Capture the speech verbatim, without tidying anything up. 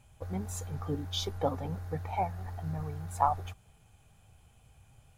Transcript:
Developments included shipbuilding, repair, and marine salvage work.